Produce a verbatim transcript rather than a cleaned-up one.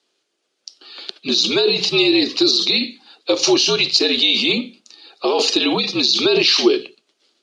Nezmer i tniri d tiẓgi, afus ur yettergigi, ɣef telwit nezmer i ccwal.